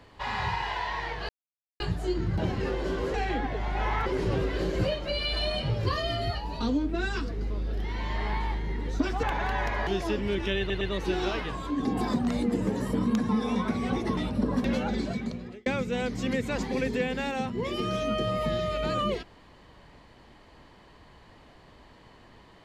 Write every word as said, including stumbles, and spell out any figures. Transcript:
À vos marques. Je vais essayer de me caler dans cette vague. Les gars, vous avez un petit message pour les D N A là?